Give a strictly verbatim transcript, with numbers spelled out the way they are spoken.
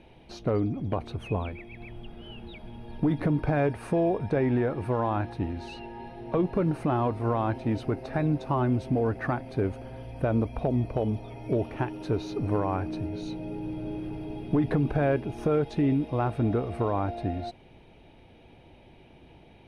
stone butterfly. We compared four dahlia varieties. Open flowered varieties were ten times more attractive than the pom-pom or cactus varieties. We compared thirteen lavender varieties.